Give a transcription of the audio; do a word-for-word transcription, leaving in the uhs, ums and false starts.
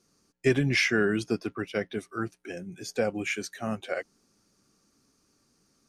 It ensures that the protective earth pin establishes contact.